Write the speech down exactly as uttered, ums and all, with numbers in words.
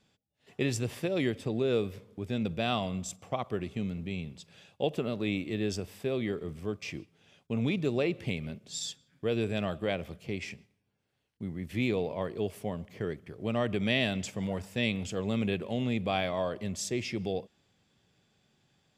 It is the failure to live within the bounds proper to human beings. Ultimately, it is a failure of virtue. When we delay payments rather than our gratification, we reveal our ill-formed character. When our demands for more things are limited only by our insatiable